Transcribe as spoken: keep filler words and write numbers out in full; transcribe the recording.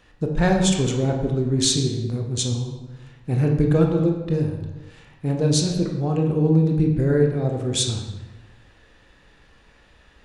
The past was rapidly receding, that was all, and had begun to look dead, and as if it wanted only to be buried out of her sight.